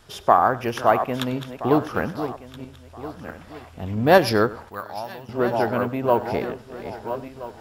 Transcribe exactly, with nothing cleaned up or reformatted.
spar, just like in the blueprint, and measure where all those ribs are going to be located.